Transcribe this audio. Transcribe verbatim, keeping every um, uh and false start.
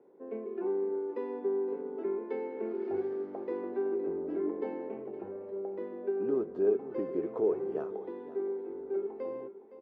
Ludde bygger koja.